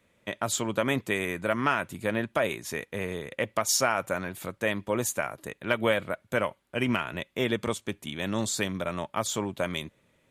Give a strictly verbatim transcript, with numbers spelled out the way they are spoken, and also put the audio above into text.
assolutamente drammatica nel paese. Eh, è passata nel frattempo l'estate, la guerra però rimane e le prospettive non sembrano assolutamente